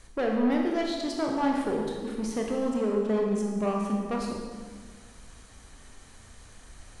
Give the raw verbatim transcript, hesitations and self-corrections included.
Well, remember that it is not my fault if we set all the old ladies in Bath in a bustle.